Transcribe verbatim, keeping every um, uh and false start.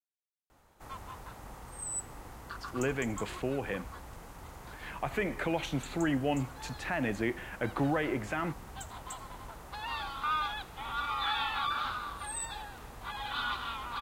living before him. I think Colossians three, one to ten is a, a great example.